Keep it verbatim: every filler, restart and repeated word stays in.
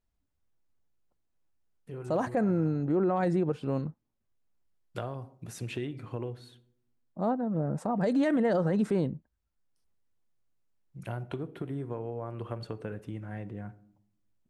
يقول لك صلاح بقى. كان بيقول ان هو عايز يجي برشلونة. اه بس مش هيجي خلاص. اه ده بقى صعب، هيجي يعمل ايه اصلا، هيجي فين؟ يعني انتوا جبتوا ليفا وهو عنده خمسة وتلاتين عادي يعني.